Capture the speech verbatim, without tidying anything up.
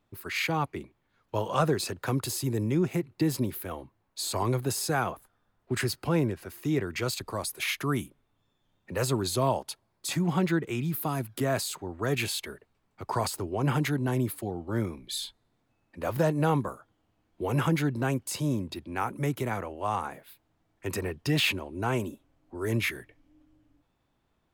for shopping, while others had come to see the new hit Disney film, Song of the South, which was playing at the theater just across the street. And as a result, two hundred eighty-five guests were registered across the one hundred ninety-four rooms. And of that number, one hundred nineteen did not make it out alive, and an additional ninety were injured.